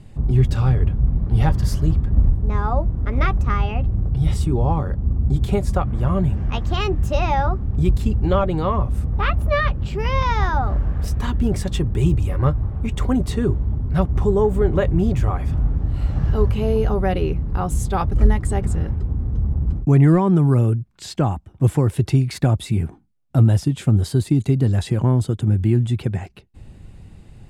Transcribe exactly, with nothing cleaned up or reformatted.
You're tired. You have to sleep. No, I'm not tired. Yes, you are. You can't stop yawning. I can too. You keep nodding off. That's not true. Stop being such a baby, Emma. You're twenty-two. Now pull over and let me drive. Okay, already. I'll stop at the next exit. When you're on the road, stop before fatigue stops you. A message from the Société de l'Assurance Automobile du Québec.